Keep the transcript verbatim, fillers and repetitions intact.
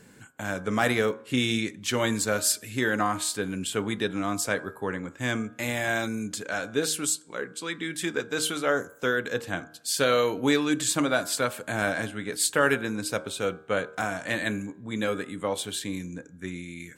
Uh, the Mighty Oak, he joins us here in Austin, and so we did an on-site recording with him. And uh, this was largely due to that this was our third attempt. So we allude to some of that stuff uh, as we get started in this episode, but uh, and, and we know that you've also seen the